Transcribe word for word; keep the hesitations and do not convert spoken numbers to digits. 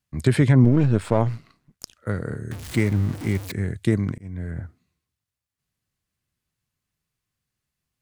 Det fik han mulighed for øh, gennem, et, øh, gennem en... Øh,